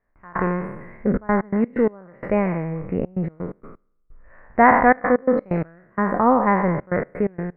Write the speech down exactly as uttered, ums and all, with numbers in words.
Happiness implies a mutual understanding with the angels. That dark little chamber has all heaven for its ceiling,